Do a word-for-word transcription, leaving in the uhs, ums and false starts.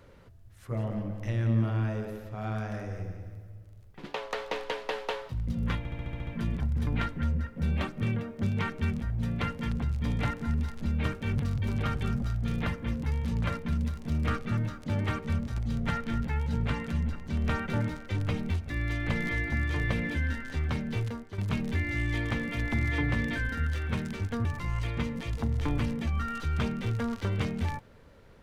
From M I five.